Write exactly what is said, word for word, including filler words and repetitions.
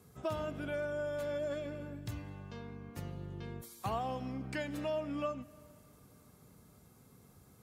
Padre, aunque no lo